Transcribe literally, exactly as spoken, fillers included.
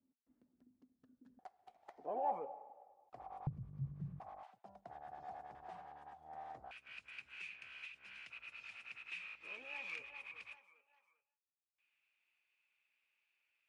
I love it. I love it.